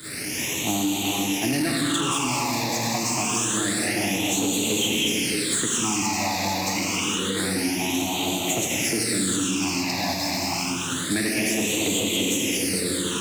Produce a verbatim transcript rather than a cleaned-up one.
Um, and they're not unfortunately as like sort of strict lines of trusted systems and medical